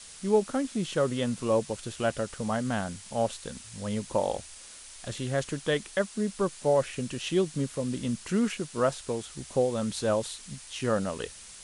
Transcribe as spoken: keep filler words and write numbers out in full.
You will kindly show the envelope of this letter to my man, Austin, when you call, as he has to take every precaution to shield me from the intrusive rascals who call themselves journalists.